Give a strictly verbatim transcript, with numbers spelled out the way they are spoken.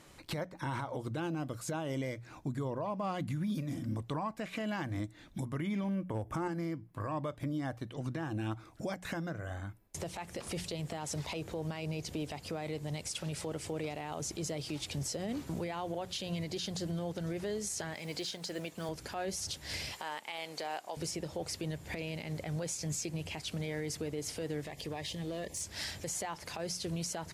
كات آها أغدانا بغزايلة وجورابا جوينة مطرات خلانة مبريل طوبانة برابا بنيات أغدانا وأتخمرها. The fact that fifteen thousand people may need to be evacuated in the next twenty-four to forty-eight hours is a huge concern. We are watching, in addition to the northern rivers, uh, in addition to the mid-north coast, uh, and uh, obviously the Hawkesbury, Nepean and, and Western Sydney catchment areas where there's further evacuation alerts, the south coast of New South